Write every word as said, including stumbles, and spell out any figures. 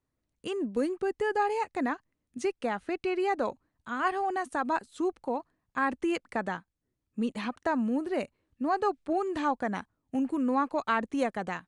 ᱤᱧ ᱵᱟᱹᱧ ᱯᱟᱹᱛᱭᱟᱹᱣ ᱫᱟᱲᱮᱭᱟᱜ ᱠᱟᱱᱟ ᱡᱮ ᱠᱮᱯᱷᱮᱴᱮᱨᱤᱭᱟ ᱫᱚ ᱟᱨᱦᱚᱸ ᱚᱱᱟ ᱥᱟᱵᱟᱜ ᱥᱩᱯ ᱠᱚ ᱟᱹᱲᱛᱤᱭᱮᱫ ᱠᱟᱫᱟ ᱾ ᱢᱤᱫ ᱦᱟᱯᱛᱟ ᱢᱩᱫᱽᱨᱮ ᱱᱚᱶᱟ ᱫᱚ ᱯᱩᱱ ᱫᱷᱟᱣ ᱠᱟᱱᱟ ᱩᱱᱠᱩ ᱱᱚᱶᱟ ᱠᱚ ᱟᱹᱲᱛᱤ ᱟᱠᱟᱫᱟ ᱾